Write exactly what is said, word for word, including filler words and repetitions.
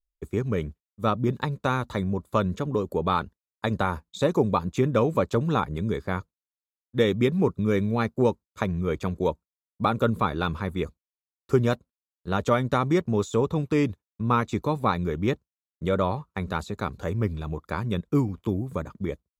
phía mình và biến anh ta thành một phần trong đội của bạn, anh ta sẽ cùng bạn chiến đấu và chống lại những người khác. Để biến một người ngoài cuộc thành người trong cuộc, bạn cần phải làm hai việc. Thứ nhất là cho anh ta biết một số thông tin mà chỉ có vài người biết. Nhờ đó, anh ta sẽ cảm thấy mình là một cá nhân ưu tú và đặc biệt.